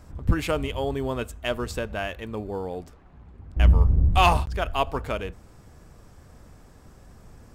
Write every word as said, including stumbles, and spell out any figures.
I'm pretty sure I'm the only one that's ever said that in the world. Ever. Oh, it's got uppercutted.